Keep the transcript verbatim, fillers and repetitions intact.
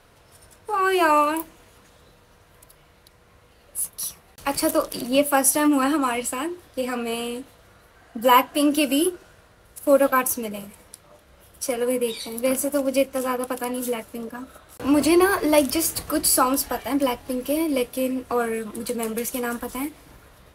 ओ यार अच्छा, तो ये फर्स्ट टाइम हुआ है हमारे साथ कि हमें ब्लैक पिंक के भी फ़ोटो कार्ड्स मिले हैं। चलो भी देखते हैं। वैसे तो मुझे इतना ज़्यादा पता नहीं ब्लैक पिंक का। मुझे ना लाइक जस्ट कुछ सॉन्ग्स पता है ब्लैक पिंक के, लेकिन और मुझे मेंबर्स के नाम पता है,